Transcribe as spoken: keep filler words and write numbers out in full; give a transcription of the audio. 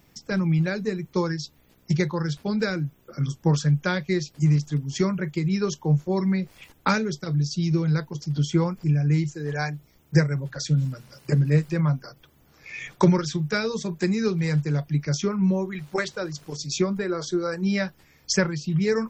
lista nominal de electores y que corresponde al, a los porcentajes y distribución requeridos conforme a lo establecido en la Constitución y la Ley Federal de Revocación de mandato. De, de mandato. Como resultados obtenidos mediante la aplicación móvil puesta a disposición de la ciudadanía, se recibieron